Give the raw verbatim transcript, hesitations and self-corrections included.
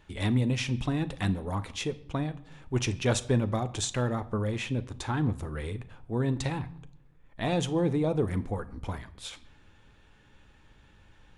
the ammunition plant and the rocket ship plant, which had just been about to start operation at the time of the raid, were intact, as were the other important plants.